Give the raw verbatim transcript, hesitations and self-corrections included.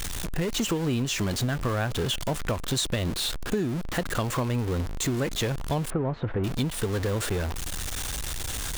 purchased all the instruments and apparatus of Doctor Spence, who had come from England to lecture on philosophy in Philadelphia.